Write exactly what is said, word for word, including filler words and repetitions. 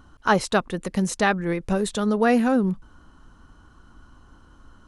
I stopped at the constabulary post on the way home.